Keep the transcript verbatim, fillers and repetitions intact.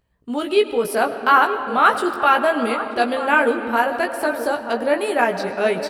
मुर्गी पोसब आ माछ उत्पादन मे तमिलनाडु भारतक सबसँ अग्रणी राज्य अछि।